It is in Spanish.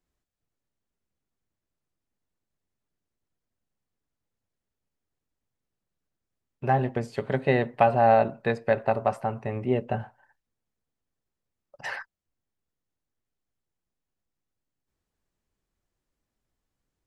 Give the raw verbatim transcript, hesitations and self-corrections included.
Dale, pues yo creo que vas a despertar bastante en dieta.